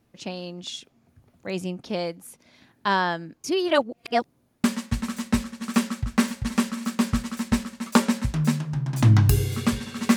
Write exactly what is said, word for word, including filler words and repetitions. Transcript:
change, raising kids. Um, so, you know,